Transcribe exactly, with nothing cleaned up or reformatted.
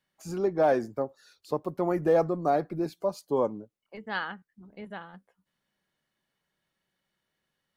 legais. Então, só para ter uma ideia do naipe desse pastor, né? Exato, exato.